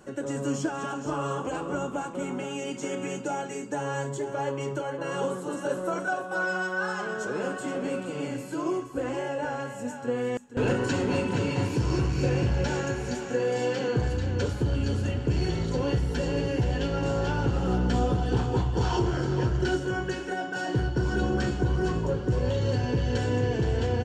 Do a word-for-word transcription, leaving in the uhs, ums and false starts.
Antes do Japão, pra provar que minha individualidade vai me tornar o sucessor do mar. Eu tive que superar as estrelas. Eu tive que superar as estrelas. Meu sonho sempre foi ser herói. Eu transformei trabalho duro em puro poder.